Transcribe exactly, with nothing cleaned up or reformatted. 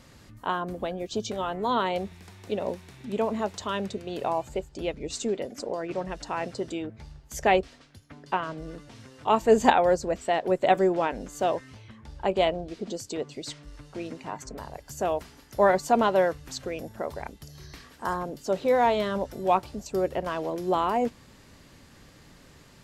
Um, when you're teaching online, you know, you don't have time to meet all fifty of your students, or you don't have time to do Skype um, office hours with that, with everyone. So again, you can just do it through Screencast-O-Matic, so, or some other screen program. Um, so here I am walking through it, and I will live